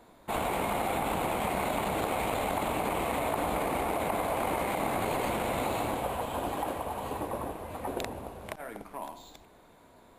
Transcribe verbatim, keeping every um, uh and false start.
Charing Cross.